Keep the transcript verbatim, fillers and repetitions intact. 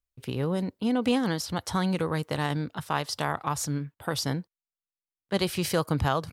you. And, you know, be honest. I'm not telling you to write that I'm a five-star awesome person. But if you feel compelled,